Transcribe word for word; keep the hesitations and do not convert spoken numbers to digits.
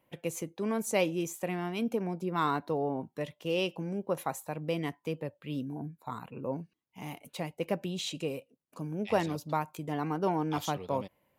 Perché se tu non sei estremamente motivato, perché comunque fa star bene a te per primo farlo, eh, cioè te capisci che comunque è uno Esatto, sbatti della Madonna fa il po assolutame